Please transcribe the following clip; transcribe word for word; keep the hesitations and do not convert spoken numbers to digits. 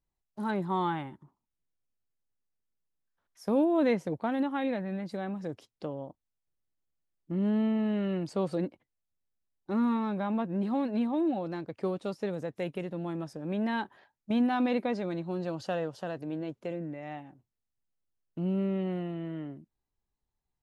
はいはい。そうです。お金の入りが全然違いますよ、きっと。うーん、そうそう。にうーん、頑張って、日本、日本をなんか強調すれば絶対いけると思いますよ。みんな、みんなアメリカ人は日本人おしゃれおしゃれってみんな言ってるんで。うーん。